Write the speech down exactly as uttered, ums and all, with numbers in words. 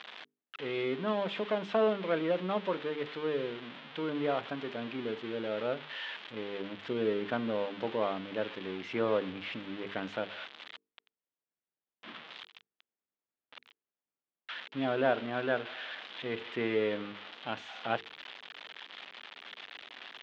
Eh, no, yo cansado en realidad no, porque hoy estuve, tuve un día bastante tranquilo, te digo la verdad. Eh, me estuve dedicando un poco a mirar televisión y, y descansar. Ni hablar, ni hablar. Este, as- as-